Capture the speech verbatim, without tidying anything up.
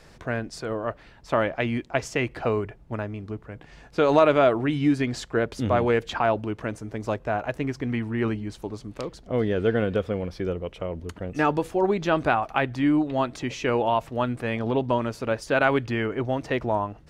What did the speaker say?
prints, or, or sorry, I, I say code when I mean blueprint. So a lot of uh, reusing scripts mm-hmm. by way of child blueprints and things like that, I think is going to be really useful to some folks. Oh yeah, they're going to definitely want to see that about child blueprints. Now before we jump out, I do want to show off one thing, a little bonus that I said I would do. It won't take long.